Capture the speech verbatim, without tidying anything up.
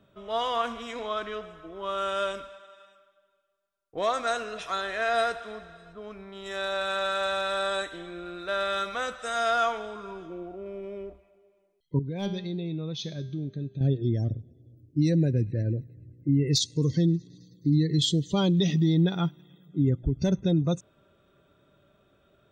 الله ورضوان وما الحياة الدنيا إلا متاع الغرور وقاد إني نرشى الدون كانت هاي عيار إيا مددالة إيا إسقرحن إيا إسوفان لحدي نأه إيا كترتن بط